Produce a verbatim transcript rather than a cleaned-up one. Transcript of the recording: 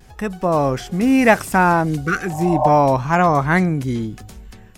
که باش میرقصند بعضی با هر آهنگی،